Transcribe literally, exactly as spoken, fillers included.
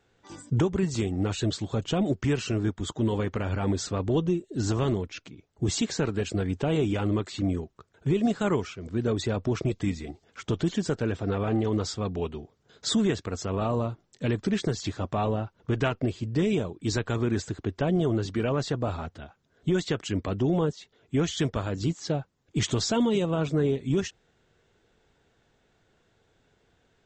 Добрый дзень нашим слухачам у першым выпуску новай праграмы «Свабоды» «Званочкі». Усіх сардэчна вітае Ян Максімюк. Вельмі хорошым выдаўся апошні тыдзень, што тычыцца тэлефанаванняў на свабоду. Сувязь працавала, электрычнасць хапала, выдатных ідэяў і закавырыстых пытанняў назбіралася багата. Ёсць аб чым падумаць, ёсць чым пагадзіцца, і што самае важнае, ёсць